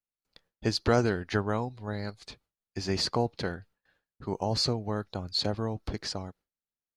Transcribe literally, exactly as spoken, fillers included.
His brother Jerome Ranft is a sculptor who also worked on several Pixar projects.